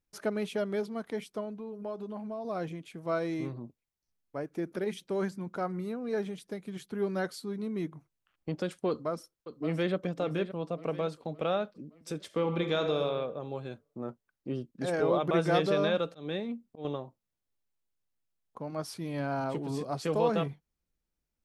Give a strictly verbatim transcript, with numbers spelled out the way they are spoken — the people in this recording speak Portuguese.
basicamente é a mesma questão do modo normal lá. A gente vai, Uhum. vai ter três torres no caminho e a gente tem que destruir o nexo inimigo. Então, tipo, Bas- em vez de apertar B pra voltar pra base e comprar, você, tipo, é obrigado a, a morrer, né? E, e, É tipo, a base obrigado a... regenera também ou não? Como assim? A, Tipo, o- se, as se eu voltar. torres?